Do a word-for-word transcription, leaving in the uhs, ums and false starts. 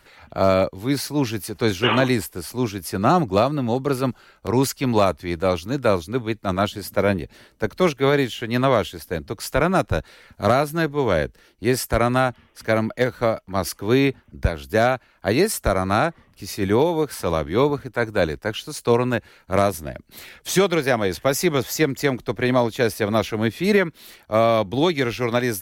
Вы служите, то есть журналисты, служите нам, главным образом, русским Латвии, должны, должны быть на нашей стороне. Так кто же говорит, что не на вашей стороне? Только сторона-то разная бывает. Есть сторона, скажем, эхо Москвы, дождя, а есть сторона Киселевых, Соловьевых и так далее. Так что стороны разные. Все, друзья мои, спасибо всем тем, кто принимал участие в нашем эфире. Блогер и журналист